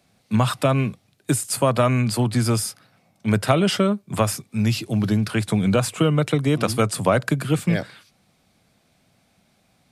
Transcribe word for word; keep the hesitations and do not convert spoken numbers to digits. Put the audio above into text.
macht dann, ist zwar dann so dieses Metallische, was nicht unbedingt Richtung Industrial Metal geht, mhm. das wäre zu weit gegriffen. Ja.